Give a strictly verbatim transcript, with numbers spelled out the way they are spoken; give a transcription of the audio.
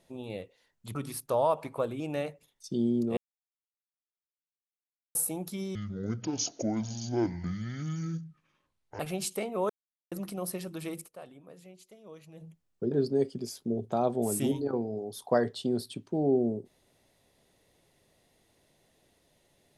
é, de livro distópico ali, né? Sim, não. Assim que muitas coisas ali. A gente tem hoje, mesmo que não seja do jeito que tá ali, mas a gente tem hoje, né? Olha, né, que eles montavam ali, né, Sim. uns quartinhos, tipo